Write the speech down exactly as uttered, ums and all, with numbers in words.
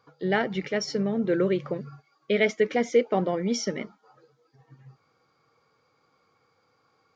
la du classement de l'Oricon et reste classé pendant huit semaines.